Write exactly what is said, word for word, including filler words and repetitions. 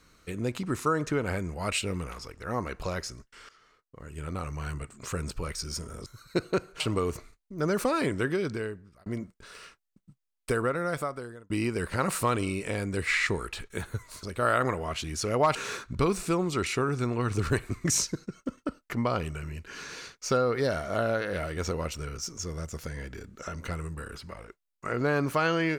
and they keep referring to it. And I hadn't watched them, and I was like, they're on my Plex, and or you know, not on mine, but friends' Plexes, and I was watching both, and they're fine. They're good. They're, I mean, they're better than I thought they were going to be. They're kind of funny, and they're short. It's like, all right, I'm going to watch these. So I watched. Both films are shorter than Lord of the Rings combined. I mean, so yeah, uh, yeah. I guess I watched those. So that's a thing I did. I'm kind of embarrassed about it. And then finally,